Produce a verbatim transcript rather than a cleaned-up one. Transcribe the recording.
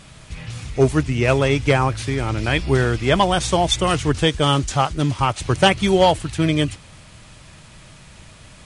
over the L A Galaxy on a night where the M L S All-Stars will take on Tottenham Hotspur. Thank you all for tuning in.